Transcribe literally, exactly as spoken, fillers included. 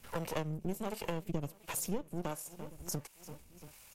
Und ähm, mir ist neulich äh, wieder was passiert, wo das so